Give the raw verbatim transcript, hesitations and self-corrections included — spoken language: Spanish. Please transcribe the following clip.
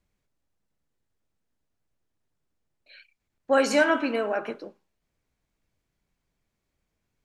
Pues yo no opino igual que tú.